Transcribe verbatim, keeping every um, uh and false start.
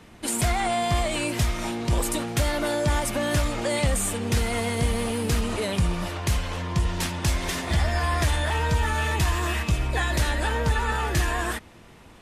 Most of them are lies, but I'm listening.